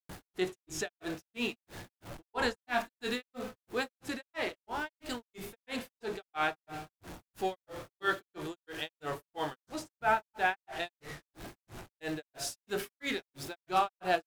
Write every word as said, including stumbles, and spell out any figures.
fifteen seventeen. What does that have to do with today? Why can we be thankful to God for the work of Luther and the Reformers? Let's talk about that and, and uh, see the freedoms that God has